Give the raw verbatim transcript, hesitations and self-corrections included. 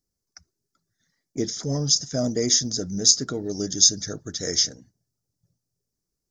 It forms the foundations of mystical religious interpretation.